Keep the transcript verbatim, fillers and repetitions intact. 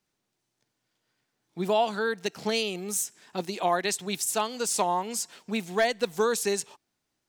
We've all heard the claims of the artist. We've sung the songs. We've read the verses.